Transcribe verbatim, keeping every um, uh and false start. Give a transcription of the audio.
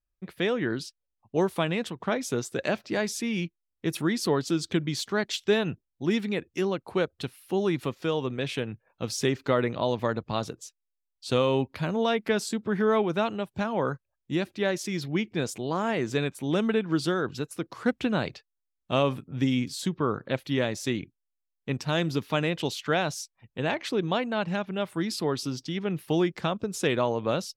failures or financial crisis, the F D I C, its resources could be stretched thin, leaving it ill-equipped to fully fulfill the mission of safeguarding all of our deposits. So, kind of like a superhero without enough power, the F D I C's weakness lies in its limited reserves. It's the kryptonite of the super F D I C. In times of financial stress, it actually might not have enough resources to even fully compensate all of us